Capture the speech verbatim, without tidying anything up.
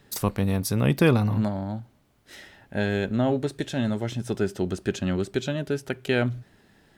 pieniędzy, no i tyle. No. No. No ubezpieczenie, no właśnie co to jest to ubezpieczenie? Ubezpieczenie to jest takie